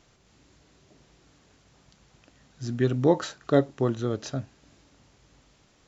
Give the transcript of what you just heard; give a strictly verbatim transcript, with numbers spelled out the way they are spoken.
sberbox как пользоваться